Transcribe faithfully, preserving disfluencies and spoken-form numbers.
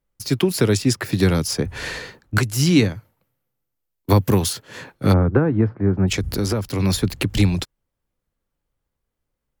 Конституции Российской Федерации. Где вопрос, да, если, значит, завтра у нас все-таки примут